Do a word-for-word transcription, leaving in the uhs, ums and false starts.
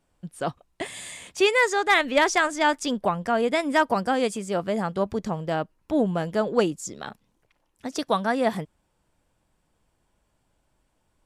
走。其实那时候当然比较像是要进广告业，但你知道广告业其实有非常多不同的部门跟位置嘛，而且广告业很